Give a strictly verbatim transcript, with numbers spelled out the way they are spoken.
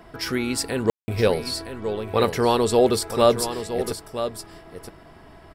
trees and rolling hills. One of Toronto's oldest clubs.